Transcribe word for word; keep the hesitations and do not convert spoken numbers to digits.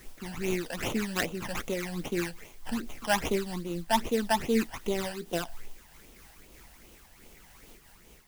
you assume that he's just going to keep scratching and being better and better each day, but